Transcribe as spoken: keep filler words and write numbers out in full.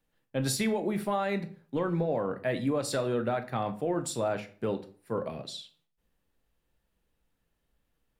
And to see what we find, learn more at uscellular.com forward slash built for us.